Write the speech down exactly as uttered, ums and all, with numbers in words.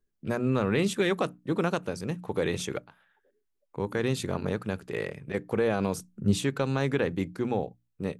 なんなの、練習が良かっ、良くなかったんですよね、公開練習が。公開練習があんま良くなくて、で、これ、あの、にしゅうかんまえぐらいビッグモー、ね、